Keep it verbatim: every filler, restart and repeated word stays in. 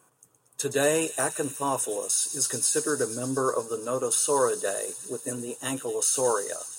Today, "Acanthopholis" is considered a member of the Nodosauridae within the Ankylosauria.